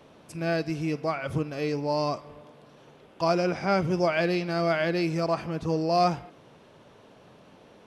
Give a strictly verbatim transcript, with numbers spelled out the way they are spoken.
إسناده ضعف أيضا. قال الحافظ علينا وعليه رحمة الله: